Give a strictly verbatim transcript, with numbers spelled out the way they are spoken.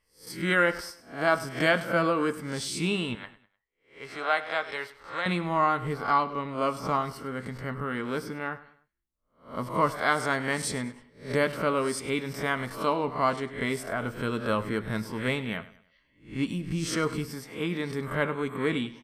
Spherix, that's Dead Fellow with Machine. If you like that, there's plenty more on his album, Love Songs for the Contemporary Listener. Of course, as I mentioned, Dead Fellow is Hayden Sammick's solo project based out of Philadelphia, Pennsylvania. The E P showcases Hayden's incredibly gritty